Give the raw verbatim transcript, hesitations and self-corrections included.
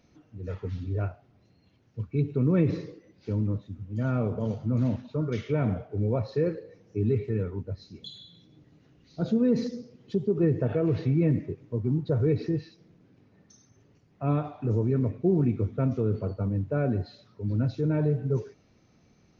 de la comunidad. Porque esto no es que a unos iluminados, vamos, no, no, son reclamos, como va a ser el eje de la Ruta siete. A su vez, yo tengo que destacar lo siguiente, porque muchas veces a los gobiernos públicos, tanto departamentales como nacionales, lo